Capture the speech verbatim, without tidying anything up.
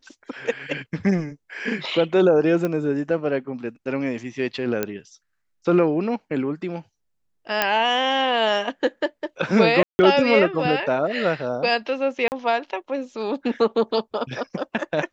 ¿Cuántos ladrillos se necesitan para completar un edificio hecho de ladrillos? ¿Solo uno? ¿El último? Ah, bueno, El está último lo bien, ¿va? completabas, ajá. ¿Cuántos hacían falta? Pues uno.